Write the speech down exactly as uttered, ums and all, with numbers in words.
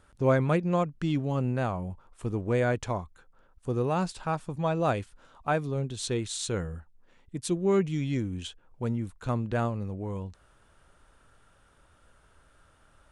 though I might not be one now for the way I talk. For the last half of my life, I've learned to say sir. It's a word you use when you've come down in the world.